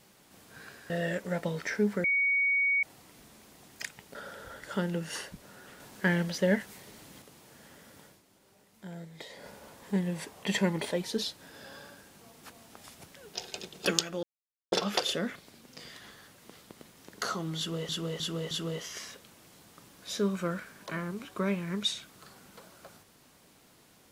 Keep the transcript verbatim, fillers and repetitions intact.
uh, rebel trooper kind of arms there, and kind of determined faces. The rebel officer comes with with with with silver arms, grey arms,